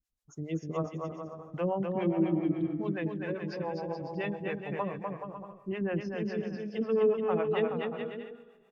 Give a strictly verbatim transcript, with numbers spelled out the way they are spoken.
C'est ça. Donc, euh, pour les élèves sont bien performants. Bien, ils parlent bien,